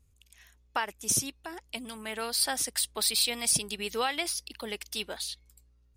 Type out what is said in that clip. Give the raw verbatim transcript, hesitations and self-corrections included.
Participa en numerosas exposiciones individuales y colectivas.